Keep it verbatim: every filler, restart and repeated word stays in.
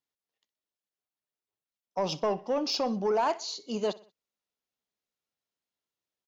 Els balcons són volats i de